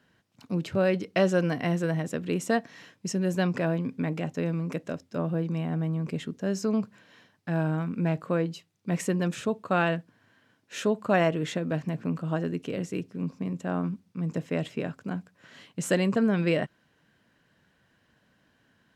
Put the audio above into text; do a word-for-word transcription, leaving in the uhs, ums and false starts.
Úgyhogy ez a, ez a nehezebb része, viszont ez nem kell, hogy meggátoljon minket attól, hogy mi elmenjünk és utazzunk, meg hogy meg szerintem sokkal, sokkal erősebbek nekünk a hatodik érzékünk, mint a, mint a férfiaknak. És szerintem nem véletlen.